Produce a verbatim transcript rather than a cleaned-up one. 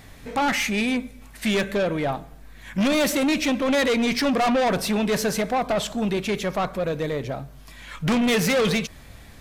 pașii fiecăruia. Nu este nici întuneric, nici umbra morții unde să se poată ascunde cei ce fac fără de legea. Dumnezeu zice,